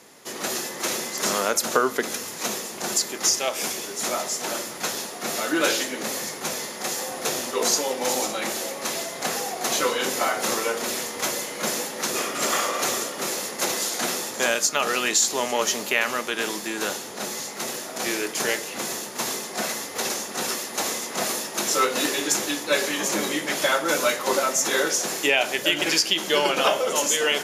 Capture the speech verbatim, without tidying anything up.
Oh, that's perfect. That's good stuff. It's fast. Yeah. I realize you can go slow-mo and like show impact or whatever. Yeah, it's not really a slow motion camera, but it'll do the do the trick. So you, you just you, like, you're just gonna leave the camera and like go downstairs? Yeah, if you can just keep going, I'll, I'll be right back.